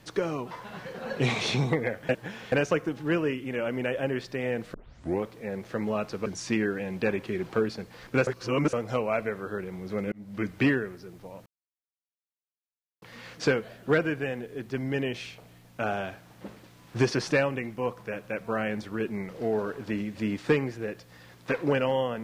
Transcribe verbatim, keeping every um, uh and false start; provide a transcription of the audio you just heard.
let's go. And it's like the really, you know, I mean, I understand from Brooke and from lots of sincere and dedicated person, but that's like, so the song "Ho" I've ever heard him was when it, with beer was involved. So rather than diminish uh, this astounding book that, that Brian's written, or the, the things that, that went on